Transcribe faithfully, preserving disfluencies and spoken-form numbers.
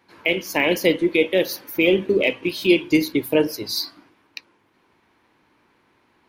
And science educators fail to appreciate these differences.